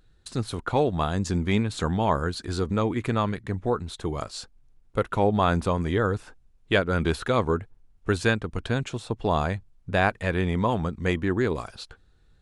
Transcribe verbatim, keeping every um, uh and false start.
The existence of coal mines in Venus or Mars is of no economic importance to us, but coal mines on the Earth, yet undiscovered, present a potential supply that at any moment may be realized.